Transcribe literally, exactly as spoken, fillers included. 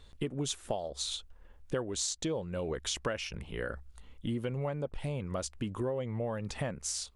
It was false. There was still no expression here, even when the pain must be growing more intense.